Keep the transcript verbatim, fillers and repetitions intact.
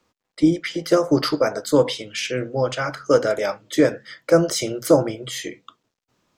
第一批交付出版的作品是莫扎特的两卷钢琴奏鸣曲。